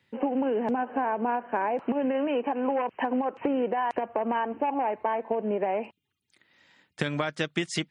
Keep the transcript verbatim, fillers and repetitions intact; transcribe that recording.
ทุกมือมาค้ามาขายมือนึงนี่คันรวมทั้งหมดสี่ด้านกับประมาณสองร้อยปลายคนนี่ได้ถึงว่าจะปิดสิบ